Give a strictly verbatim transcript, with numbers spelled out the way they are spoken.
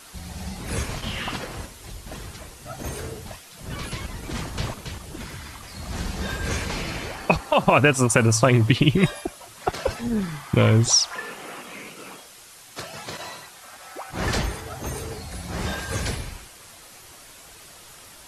Oh, that's a satisfying beam. Nice.